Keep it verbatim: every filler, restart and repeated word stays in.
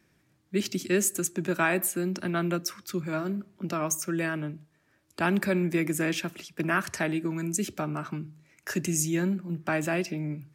Wichtig ist, dass wir bereit sind, einander zuzuhören und daraus zu lernen. Dann können wir gesellschaftliche Benachteiligungen sichtbar machen, kritisieren und beseitigen.